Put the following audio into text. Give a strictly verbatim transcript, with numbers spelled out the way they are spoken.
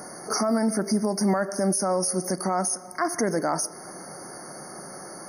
common for people to mark themselves with the cross after the gospel.